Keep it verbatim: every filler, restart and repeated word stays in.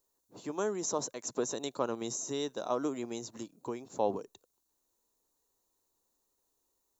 Human resource experts and economists say the outlook remains bleak going forward.